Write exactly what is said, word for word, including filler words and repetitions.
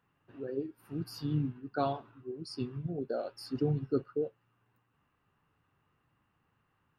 为辐鳍鱼纲鲈形目的其中一个科。